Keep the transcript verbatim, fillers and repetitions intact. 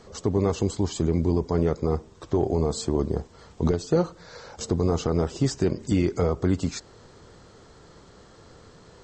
Чтобы нашим слушателям было понятно, кто у нас сегодня в гостях, чтобы наши анархисты и э, политические